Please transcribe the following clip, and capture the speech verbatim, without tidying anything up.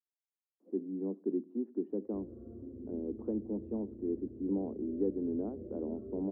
Cette vigilance collective, que chacun euh, prenne conscience qu'effectivement il y a des menaces. Alors en ce moment,